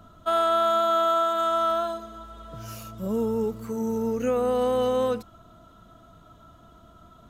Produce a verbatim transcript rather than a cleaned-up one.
O kuro